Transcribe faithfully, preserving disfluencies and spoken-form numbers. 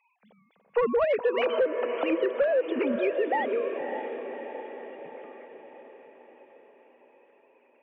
For more information, please refer to the user manual.